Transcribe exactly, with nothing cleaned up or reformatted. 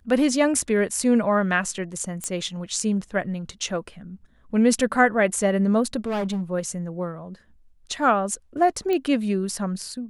But his young spirit soon o'ermastered the sensation which seemed threatening to choke him, when Mister Cartwright said in the most obliging voice in the world, "Charles, let me give you some soup."